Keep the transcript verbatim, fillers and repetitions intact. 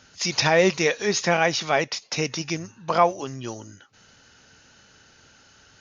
sie Teil der österreichweit tätigen Brauunion.